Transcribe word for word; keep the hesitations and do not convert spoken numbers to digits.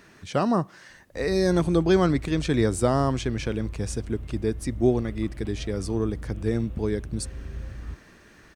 שמה, אנחנו מדברים על מקרים של יזם שמשלם כסף לפקידי ציבור, נגיד, כדי שיעזרו לו לקדם פרויקט מסוים.